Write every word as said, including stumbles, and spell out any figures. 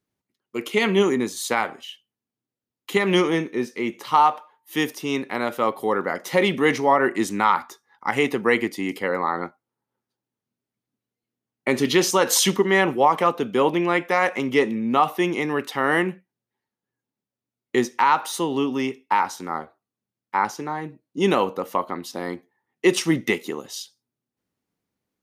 But Cam Newton is a savage. Cam Newton is a top fifteen N F L quarterback. Teddy Bridgewater is not. I hate to break it to you, Carolina. And to just let Superman walk out the building like that and get nothing in return is absolutely asinine. Asinine? You know what the fuck I'm saying. It's ridiculous.